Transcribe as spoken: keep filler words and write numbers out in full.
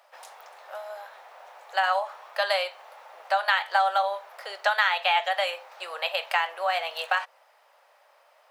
เออแล้วก็เลยเจ้านายเราเราคือเจ้านายแกก็เลยอยู่ในเหตุการณ์ด้วยอะไรอย่างงี้ป่ะ